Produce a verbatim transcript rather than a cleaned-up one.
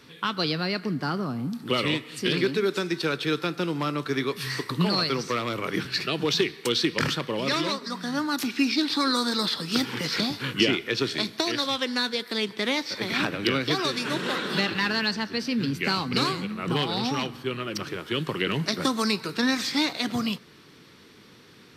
Ah, pues ya me había apuntado, ¿eh? Claro. Sí, sí. Es que yo te veo tan dicharachero, tan tan humano, que digo, ¿cómo no hacer es. un programa de radio? No, pues sí, pues sí, vamos a probarlo. Yo lo, lo que veo más difícil son lo de los oyentes, ¿eh? Ya. Sí, eso sí. Esto es... no va a haber nadie que le interese, ¿eh? Claro, yo, yo lo digo por... Bernardo, no seas pesimista, ya, hombre. ¿No? Bernardo, no. Demos una opción a la imaginación, ¿por qué no? Esto es bonito, tenerse es bonito.